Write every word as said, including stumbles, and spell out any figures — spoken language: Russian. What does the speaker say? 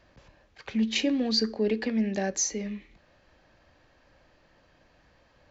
включи музыку рекомендации